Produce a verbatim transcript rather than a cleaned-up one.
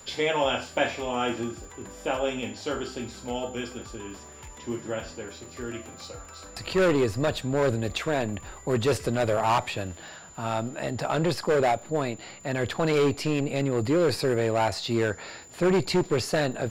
channel that specializes in selling and servicing small businesses to address their security concerns. Security is much more than a trend or just another option. Um, and to underscore that point, in our twenty eighteen annual dealer survey last year, thirty-two percent of